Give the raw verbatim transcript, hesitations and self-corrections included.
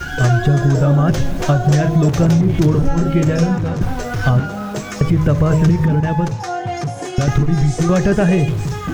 आमच्या गोदामात अज्ञात लोकांनी तोडफोड केल्यानंतर आजची तपासणी करण्याबद्दल थोडी भीती वाटत आहे.